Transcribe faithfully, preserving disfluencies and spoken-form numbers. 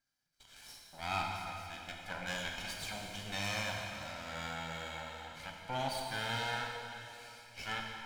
Ah, c'est l'éternelle question binaire. Euh, je pense que je